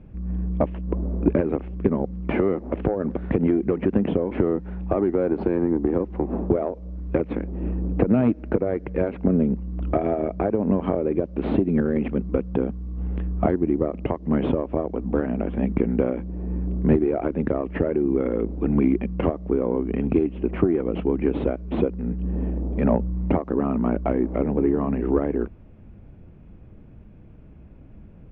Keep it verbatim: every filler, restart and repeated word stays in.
a, as a, you know, sure, a foreign, can you, don't you think so? Sure. I'll be glad to say anything to be helpful. Well, that's right. Tonight, could I ask one thing? Uh, I don't know how they got the seating arrangement, but uh, I really about talked myself out with Brand, I think, and uh, maybe I think I'll try to, uh, when we talk, we'll engage the three of us. We'll just sit, sit and, you know, talk around him. I, I, I don't know whether you're on his right or